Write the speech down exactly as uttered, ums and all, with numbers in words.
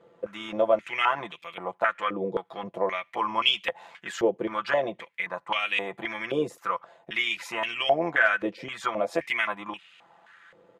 di novantuno anni, dopo aver lottato a lungo contro la polmonite. Il suo primogenito ed attuale primo ministro, Lee Hsien-loong, ha deciso una settimana di lutto